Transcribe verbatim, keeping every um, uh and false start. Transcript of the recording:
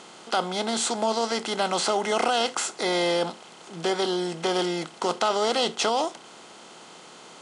también en su modo de Tiranosaurio Rex, eh, desde, el, desde el costado derecho,